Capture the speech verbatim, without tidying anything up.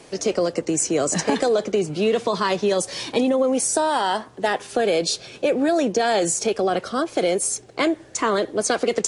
To take a look at these heels. Take a look at these beautiful high heels. And you know, when we saw that footage, it really does take a lot of confidence and talent. Let's not forget the